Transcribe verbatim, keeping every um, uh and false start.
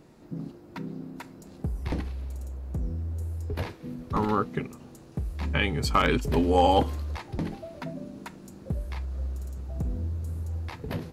I'm working. Hang as high as the wall.